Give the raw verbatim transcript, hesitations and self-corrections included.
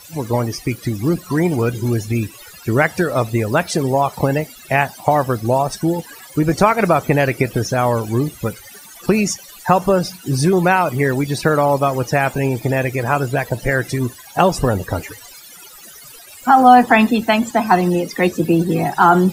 We're going to speak to Ruth Greenwood, who is the director of the Election Law Clinic at Harvard Law School. We've been talking about Connecticut this hour, Ruth, but please help us zoom out here. We just heard all about what's happening in Connecticut. How does that compare to elsewhere in the country? Hello, Frankie. Thanks for having me. It's great to be here. Um,